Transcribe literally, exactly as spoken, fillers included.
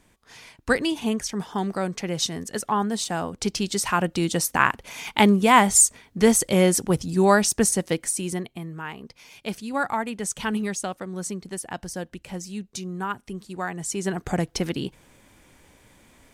Brittany Hanks from Homegrown Traditions is on the show to teach us how to do just that. And yes, this is with your specific season in mind. If you are already discounting yourself from listening to this episode because you do not think you are in a season of productivity,